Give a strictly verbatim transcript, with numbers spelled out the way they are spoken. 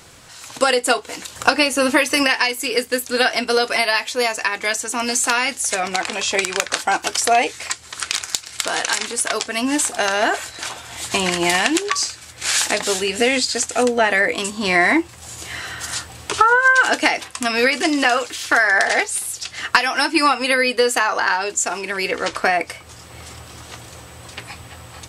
but it's open. Okay, so the first thing that I see is this little envelope, and it actually has addresses on this side, so I'm not going to show you what the front looks like. But I'm just opening this up, and I believe there's just a letter in here. Ah, okay, let me read the note first. I don't know if you want me to read this out loud, so I'm going to read it real quick.